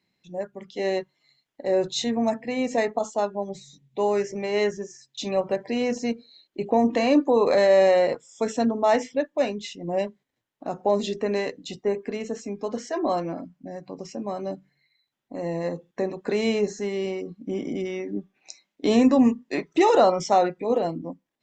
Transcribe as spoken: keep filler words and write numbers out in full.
né? Porque eu tive uma crise, aí passavam uns dois meses, tinha outra crise, e com o tempo eh, foi sendo mais frequente, né? A ponto de ter, ne- de ter crise assim toda semana, né? Toda semana eh, tendo crise e, e- e indo e piorando, sabe? Piorando.